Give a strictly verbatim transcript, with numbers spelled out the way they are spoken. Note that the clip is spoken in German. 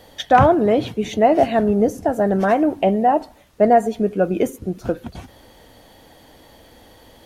Erstaunlich, wie schnell der Herr Minister seine Meinung ändert, wenn er sich mit Lobbyisten trifft.